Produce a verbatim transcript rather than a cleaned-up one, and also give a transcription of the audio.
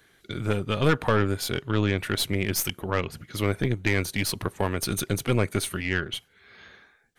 The the other part of this that really interests me is the growth, because when I think of Dan's diesel performance, it's it's been like this for years.